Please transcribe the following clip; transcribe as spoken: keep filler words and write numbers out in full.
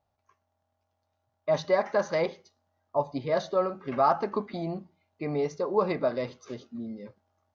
Er stärkt das Recht auf die Herstellung privater Kopien gemäß der Urheberrechtsrichtlinie.